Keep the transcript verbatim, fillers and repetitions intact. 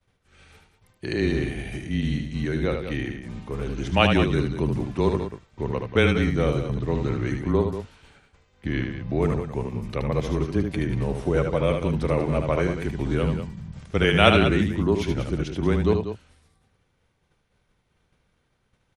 Eh, y, y oiga que con el desmayo del conductor, con la pérdida de control del vehículo, que bueno, con tan mala suerte que no fue a parar contra una pared que pudieran frenar el vehículo sin hacer estruendo.